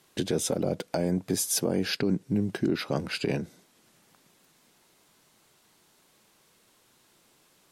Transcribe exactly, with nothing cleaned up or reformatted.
der Salat ein bis zwei Stunden im Kühlschrank stehen.